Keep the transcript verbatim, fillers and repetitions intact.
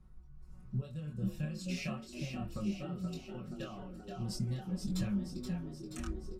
Whether the first shot came from above or down was never determined.